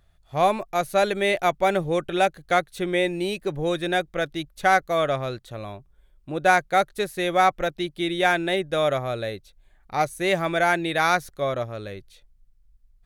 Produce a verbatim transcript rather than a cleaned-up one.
हम असलमे अपन होटलक कक्षमे नीक भोजनक प्रतीक्षा कऽ रहल छलहुँ मुदा कक्ष सेवा प्रतिक्रिया नहि दऽ रहल अछि आ से हमरा निराश कऽ रहल अछि।